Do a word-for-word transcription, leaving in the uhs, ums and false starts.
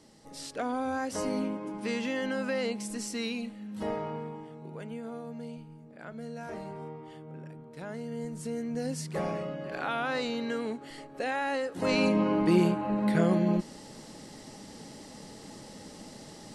Star I see, vision of ecstasy. But when you hold me, I'm alive. We're like diamonds in the sky. I knew that we become